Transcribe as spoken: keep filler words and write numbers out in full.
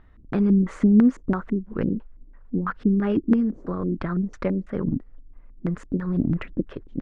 and in the same stealthy way, walking lightly and slowly down the stairs they went, and Stanley entered the kitchen.